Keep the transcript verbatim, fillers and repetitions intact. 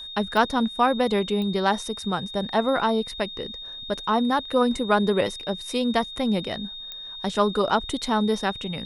I've got on far better during the last six months than ever I expected, but I'm not going to run the risk of seeing that thing again. I shall go up to town this afternoon.